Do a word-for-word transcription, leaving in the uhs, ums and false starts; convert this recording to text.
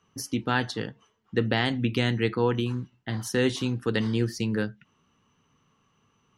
After Jones' departure, the band began recording and searching for the new singer.